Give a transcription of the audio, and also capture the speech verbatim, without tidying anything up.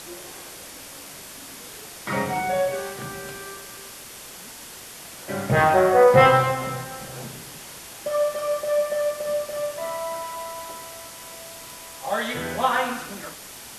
Are you blind when you're